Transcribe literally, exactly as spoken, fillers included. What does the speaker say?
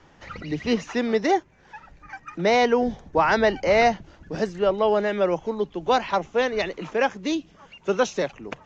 اللي فيه سم ده ماله وعمل ايه، وحسبي الله ونعم الوكيل. التجار حرفيا يعني الفراخ دي ما تقدرش تاكله.